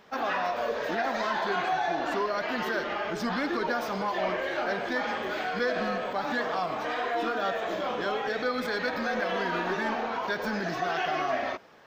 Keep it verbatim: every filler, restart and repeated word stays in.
We have one trained people, so I think that we should bring to just someone on and take maybe packet out so that they will say a bit many within thirty minutes now.